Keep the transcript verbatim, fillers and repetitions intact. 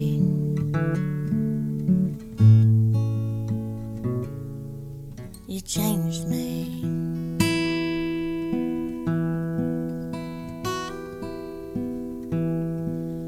You changed me.